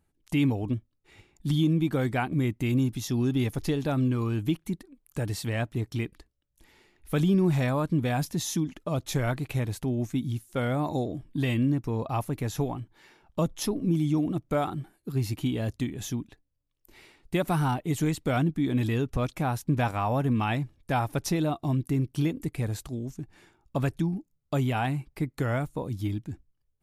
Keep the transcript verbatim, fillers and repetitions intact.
Det er Morten. Lige inden vi går i gang med denne episode, vil jeg fortælle dig om noget vigtigt, der desværre bliver glemt. For lige nu hærger den værste sult- og tørkekatastrofe i fyrre år landene på Afrikas Horn, og to millioner børn risikerer at dø af sult. Derfor har S O S Børnebyerne lavet podcasten Hvad rager det mig?, der fortæller om den glemte katastrofe, og hvad du og jeg kan gøre for at hjælpe.